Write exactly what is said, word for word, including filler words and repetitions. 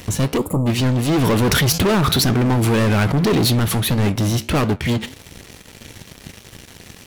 dans sa tête, comme il vient de vivre votre histoire, tout simplement, vous l'avez raconté, les humains fonctionnent avec des histoires depuis